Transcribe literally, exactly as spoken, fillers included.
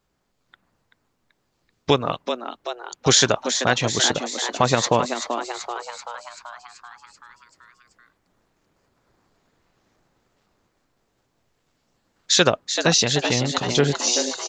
不能，不能，不能，不是的，不是的，完全不是的，方向错了。是的，在显示屏可能就是